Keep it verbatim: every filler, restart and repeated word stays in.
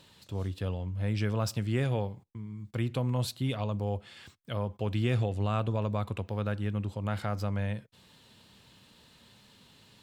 stvoriteľom. Hej, že vlastne v jeho prítomnosti alebo pod jeho vládou, alebo ako to povedať, jednoducho nachádzame